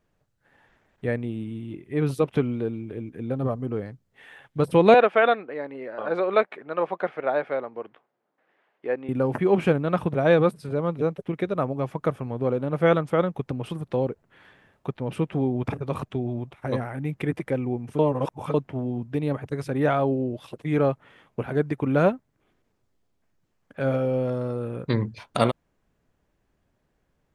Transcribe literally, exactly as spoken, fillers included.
يعني ايه بالظبط ال- ال- ال- اللي انا بعمله يعني. بس والله انا فعلا يعني اه. عايز اقول لك ان انا بفكر في الرعايه فعلا برضو. يعني لو في اوبشن ان انا اخد رعايه بس زي ما انت زي ما انت بتقول كده، انا ممكن افكر في الموضوع، لان انا فعلا فعلا كنت مبسوط في الطوارئ. كنت مبسوط و- وتحت ضغط اه. ويعني كريتيكال وانفجار وخط والدنيا محتاجه سريعه وخطيره والحاجات دي كلها. آه. مم. انا